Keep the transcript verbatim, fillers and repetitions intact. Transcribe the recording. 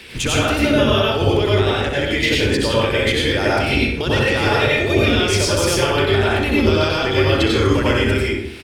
જાતિના મારા overall application install કરી છે ત્યારથી મને ક્યારેય કોઈ નાની સમસ્યા માટે ક્લાયન્ટની મુલાકાત લેવાની જરૂર પડી નથી.